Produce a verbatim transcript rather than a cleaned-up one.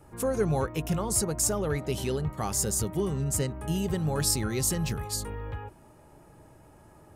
Furthermore, it can also accelerate the healing process of wounds and even more serious injuries.